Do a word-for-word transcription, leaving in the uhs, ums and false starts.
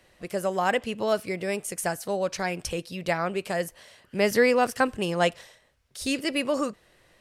Because a lot of people, if you're doing successful, will try and take you down because misery loves company. Like, keep the people who